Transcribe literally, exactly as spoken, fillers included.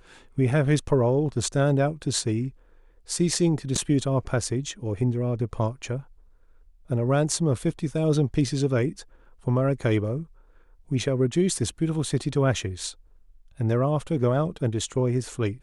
We have his parole to stand out to sea, ceasing to dispute our passage or hinder our departure, and a ransom of fifty thousand pieces of eight for Maracaibo. We shall reduce this beautiful city to ashes, and thereafter go out and destroy his fleet.